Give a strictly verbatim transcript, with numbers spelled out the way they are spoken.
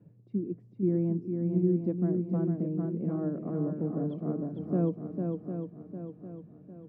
to experience new different fun things in our, our local restaurants. So, so, so, so, so, so.